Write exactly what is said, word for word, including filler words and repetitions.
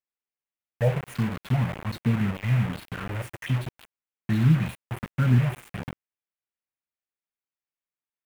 All through the tomorrow, I was building cameras that are left for future. The universe, turn it off.